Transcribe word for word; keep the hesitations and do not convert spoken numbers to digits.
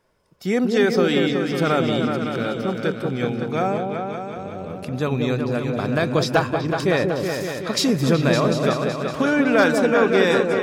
디엠지에서 이 사람이 그러니까 트럼프 대통령과 김정은 위원장이 만날 것이다 이렇게 확신이 드셨나요? 토요일 날 새벽에